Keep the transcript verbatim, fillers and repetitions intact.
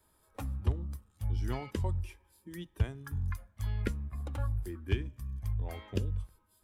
Don Juan croque huitaine, fait des rencontres